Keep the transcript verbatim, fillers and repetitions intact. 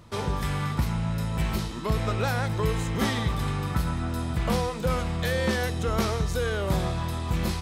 But the lack was weak under Yggdrasil.